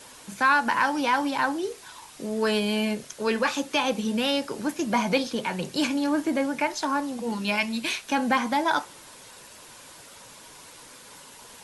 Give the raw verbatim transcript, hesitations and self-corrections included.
صعب قوي قوي قوي. و... والواحد تعب هناك. بصي اتبهدلت يعني يعني بصي ده ما كانش هاني مون، يعني كان بهدله